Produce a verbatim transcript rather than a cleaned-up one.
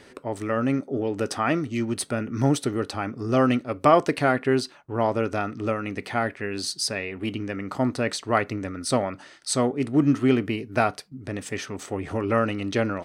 of learning all the time. You would spend most of your time learning about the characters rather than learning the characters, say, reading them in context, writing them, and so on. So it wouldn't really be that beneficial for your learning in general.